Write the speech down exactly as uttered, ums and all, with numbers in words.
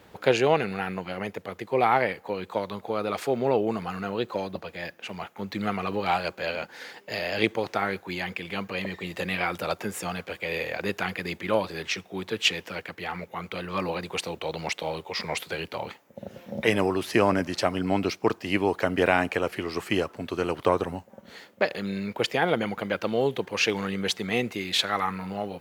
Occasione in un anno veramente particolare, co ricordo ancora della Formula uno, ma non è un ricordo perché insomma continuiamo a lavorare per eh, riportare qui anche il Gran Premio, quindi tenere alta l'attenzione perché a detta anche dei piloti del circuito eccetera capiamo quanto è il valore di questo autodromo storico sul nostro territorio. E in evoluzione diciamo il mondo sportivo cambierà anche la filosofia appunto dell'autodromo? Beh, in questi anni l'abbiamo cambiata molto, proseguono gli investimenti, sarà l'anno nuovo